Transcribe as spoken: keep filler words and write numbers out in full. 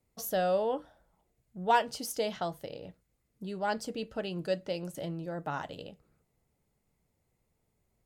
also want to stay healthy. You want to be putting good things in your body.